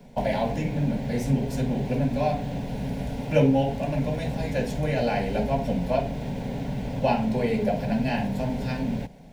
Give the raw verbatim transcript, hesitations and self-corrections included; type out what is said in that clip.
พอไปเอาติ้งมันเหมือนไปสนุกสนุกแล้วมันก็เปลืองงบแล้วมันก็ไม่ค่อยจะช่วยอะไรแล้วก็ผมก็วางตัวเองกับพนักงานค่อนข้าง